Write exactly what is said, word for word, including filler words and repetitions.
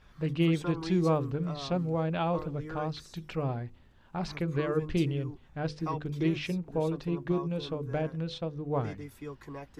They gave the two of them some wine out of a cask to try, asking their opinion as to the condition, quality, goodness or badness of the wine.